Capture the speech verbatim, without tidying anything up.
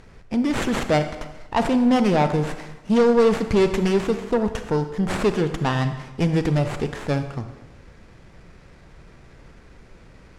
In this respect, as in many others, he always appeared to me as a thoughtful, considerate man in the domestic circle.